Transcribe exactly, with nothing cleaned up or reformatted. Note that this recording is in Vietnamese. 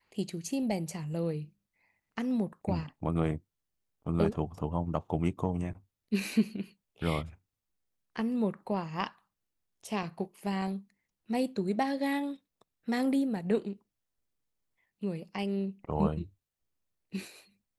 Thì chú chim bèn trả lời: ăn một Ừ, quả. mọi người mọi người Ừ. thuộc thuộc không đọc cùng với cô nha. Rồi. Ăn một quả, trả cục vàng, may túi ba gang, mang đi mà đựng. Người anh. Rồi.